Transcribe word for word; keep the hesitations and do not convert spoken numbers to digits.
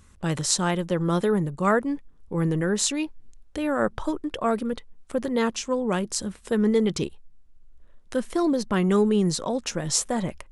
by the side of their mother in the garden or in the nursery, they are a potent argument for the natural rights of femininity. The film is by no means ultra-aesthetic.